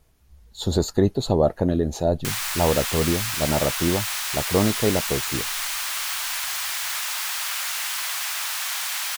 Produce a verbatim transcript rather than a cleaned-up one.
Sus escritos abarcan el ensayo, la oratoria, la narrativa, la crónica y la poesía.